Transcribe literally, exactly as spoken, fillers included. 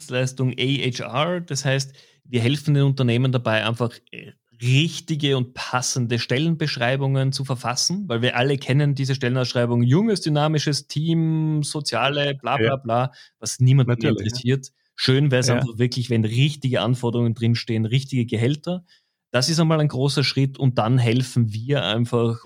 Dienstleistung A H R. Das heißt, wir helfen den Unternehmen dabei, einfach richtige und passende Stellenbeschreibungen zu verfassen, weil wir alle kennen diese Stellenausschreibung, junges, dynamisches Team, soziale, bla bla bla, was niemand interessiert. Ja. Schön wäre es ja. einfach wirklich, wenn richtige Anforderungen drinstehen, richtige Gehälter. Das ist einmal ein großer Schritt und dann helfen wir einfach